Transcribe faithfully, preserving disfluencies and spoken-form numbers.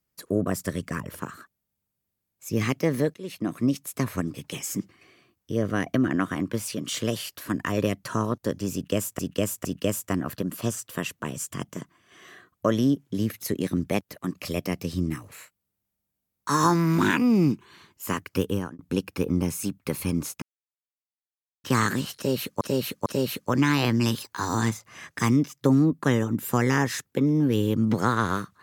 das oberste Regalfach. Sie hatte wirklich noch nichts davon gegessen. Ihr war immer noch ein bisschen schlecht von all der Torte, die sie gestern, die gestern, die gestern auf dem Fest verspeist hatte. Olli lief zu ihrem Bett und kletterte hinauf. »Oh Mann«, sagte er und blickte in das siebte Fenster. »Ja, richtig, richtig, richtig unheimlich aus. Ganz dunkel und voller Spinnweben. Brrr.«